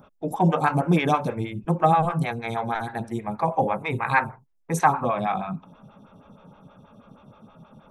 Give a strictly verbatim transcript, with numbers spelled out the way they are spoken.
cũng không được ăn bánh mì đâu, tại vì lúc đó nhà nghèo mà làm gì mà có ổ bánh mì mà ăn. Cái xong rồi ờ,